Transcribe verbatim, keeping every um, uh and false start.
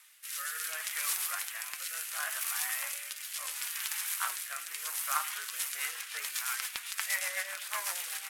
for a show right down to the side of my home. Out comes the old doctor with his big knife. Yes, ho!